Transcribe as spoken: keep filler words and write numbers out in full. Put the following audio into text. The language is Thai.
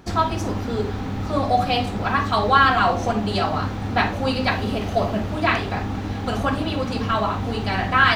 ชอบที่สุดคือคือโอเคถือว่าถ้าเขาว่าเราคนเดียวอะแบบคุยกันอย่างมีเหตุผลเหมือนผู้ใหญ่แบบเหมือนคนที่มีวุฒิภาวะคุยกันได้